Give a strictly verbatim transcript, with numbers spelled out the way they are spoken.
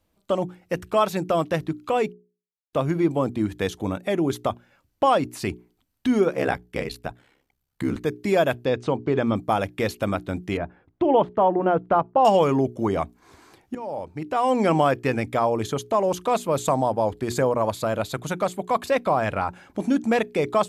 että karsinta on tehty kaikista hyvinvointiyhteiskunnan eduista, paitsi työeläkkeistä. Kyllä te tiedätte, että se on pidemmän päälle kestämätön tie. Tulostaulu näyttää pahoin lukuja. Joo, mitä ongelmaa ei tietenkään olisi, jos talous kasvaisi samaa vauhtia seuraavassa erässä, kun se kasvoi kaksi ekaa erää. Mutta nyt merkkejä kasvu